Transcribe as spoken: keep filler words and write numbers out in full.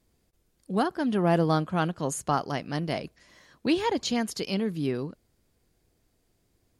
Welcome to Ride Along Chronicles Spotlight Monday. We had a chance to interview